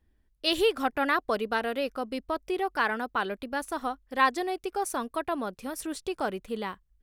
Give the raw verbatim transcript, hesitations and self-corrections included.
ଏହି ଘଟଣା ପରିବାରରେ ଏକ ବିପତ୍ତିର କାରଣ ପାଲଟିବା ସହ ରାଜନୈତିକ ସଙ୍କଟ ମଧ୍ୟ ସୃଷ୍ଟି କରିଥିଲା ।